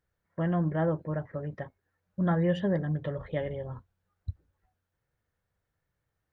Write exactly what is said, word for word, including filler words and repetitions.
Fue nombrado por Afrodita, una diosa de la mitología griega.